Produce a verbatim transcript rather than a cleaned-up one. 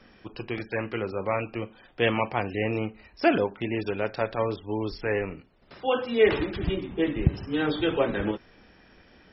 Uthuthukisa impilo zabantu bemaphandleni selokhu ilizwe lathatha uzibuse. forty years into independence, ngiyasuke kwandalo